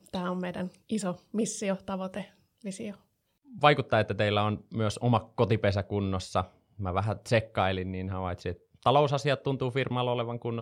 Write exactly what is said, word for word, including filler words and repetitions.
tämä on meidän iso missio, tavoite, visio. Vaikuttaa, että teillä on myös oma kotipesä kunnossa. Mä vähän tsekkailin, niin havaitsin, että talousasiat tuntuu firmalla olevan kunnossa.